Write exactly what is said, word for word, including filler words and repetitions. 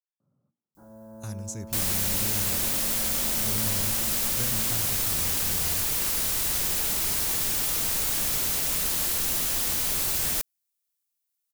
อ่านหนังสือพิมพ์ไม่ได้รู้ไหมเรื่องน้ำตาจะทำอะไรกัน